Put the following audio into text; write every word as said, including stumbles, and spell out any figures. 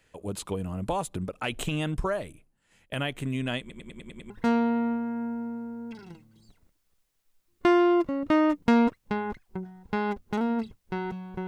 what's going on in Boston, but I can pray, and I can unite.